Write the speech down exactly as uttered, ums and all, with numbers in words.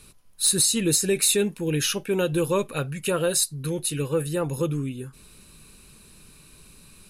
Ceci le sélectionne pour les Championnats d'Europe à Bucarest dont il revient bredouille.